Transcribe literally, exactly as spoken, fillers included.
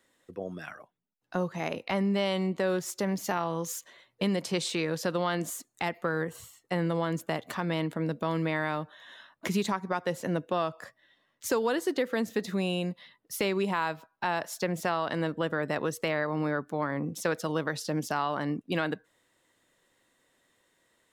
the bone marrow. Okay. And then those stem cells in the tissue, so the ones at birth and the ones that come in from the bone marrow, because you talk about this in the book. So what is the difference between, say we have a stem cell in the liver that was there when we were born, so it's a liver stem cell, and, you know, the